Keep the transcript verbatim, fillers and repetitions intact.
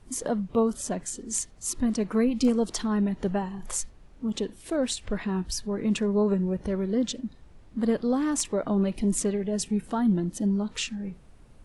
of both sexes spent a great deal of time at the baths, which at first perhaps were interwoven with their religion, but at last were only considered as refinements in luxury.